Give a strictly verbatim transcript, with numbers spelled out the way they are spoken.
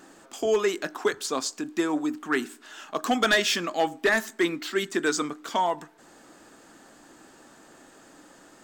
poorly equips us to deal with grief. A combination of death being treated as a macabre